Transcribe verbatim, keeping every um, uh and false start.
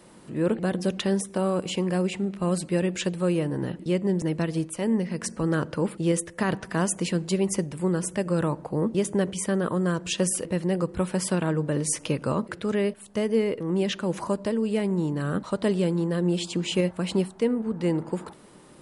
zbiór. Bardzo często sięgałyśmy po zbiory przedwojenne. Jednym z najbardziej cennych eksponatów jest kartka z tysiąc dziewięćset dwunastego roku. Jest napisana ona przez pewnego profesora lubelskiego, który wtedy mieszkał w hotelu Janina. Hotel Janina mieścił się właśnie w tym budynku, w